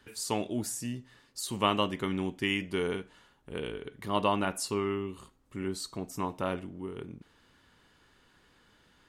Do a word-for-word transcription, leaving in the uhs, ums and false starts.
sont aussi souvent dans des communautés de euh, grandeur nature plus continentale ou... Euh,